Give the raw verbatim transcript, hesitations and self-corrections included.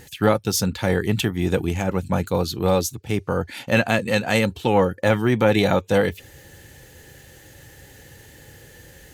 throughout this entire interview that we had with Michael, as well as the paper. And I, and I implore everybody out there, if